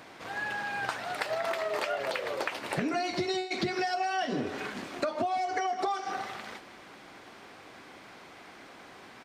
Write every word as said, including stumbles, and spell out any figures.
Henry kini Kim Lerang, Topol Kelokot.